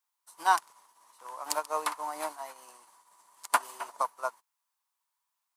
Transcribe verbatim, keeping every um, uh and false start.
na. So ang gagawin ko ngayon ay ipa-plug